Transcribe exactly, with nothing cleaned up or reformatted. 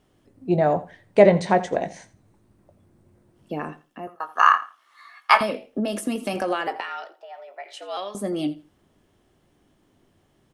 you know, get in touch with. Yeah, I love that. And it makes me think a lot about daily rituals and the